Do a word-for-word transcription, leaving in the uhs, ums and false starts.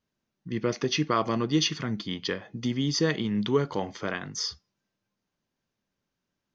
Vi partecipavano dieci franchigie, divise in due conference.